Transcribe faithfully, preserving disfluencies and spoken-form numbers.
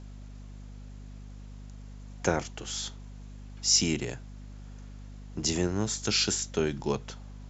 тартус сирия девяносто шестой год